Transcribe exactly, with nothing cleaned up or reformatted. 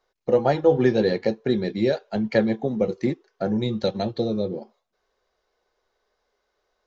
Però mai no oblidaré aquest primer dia en què m'he convertit en un internauta de debò.